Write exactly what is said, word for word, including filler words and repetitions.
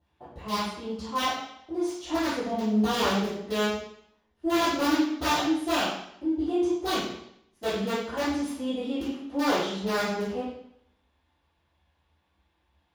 Past being taught, and his charge of having no end of good, Thad learned that himself, and began to think, so that he had come to see that he had been foolish as well as wicked.